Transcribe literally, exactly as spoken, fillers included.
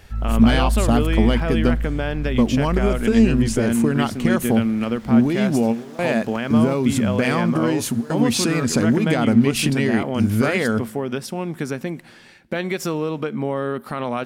Um, maps, I also really I've collected highly them. recommend that you but check one of the out things an interview that if we're not careful, we will let those B L A M O. boundaries where we see and say, we got a missionary there. Before this one, because I think Ben gets a little bit more chronological.